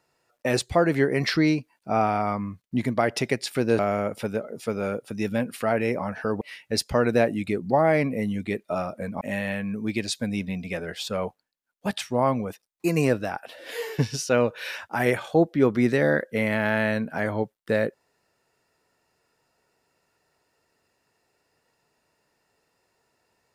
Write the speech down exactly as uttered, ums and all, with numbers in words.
as part of your entry, um, you can buy tickets for the uh, for the for the for the event Friday on her. As part of that, you get wine and you get uh, an, and we get to spend the evening together. So, what's wrong with any of that? So, I hope you'll be there, and I hope that.